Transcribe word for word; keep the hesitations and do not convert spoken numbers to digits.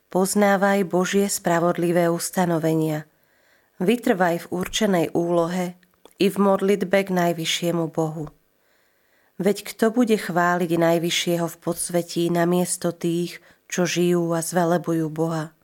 Poznávaj Božie spravodlivé ustanovenia. Vytrvaj v určenej úlohe i v modlitbe k najvyššiemu Bohu. Veď kto bude chváliť najvyššieho v podsvetí namiesto tých, čo žijú a zvelebujú Boha?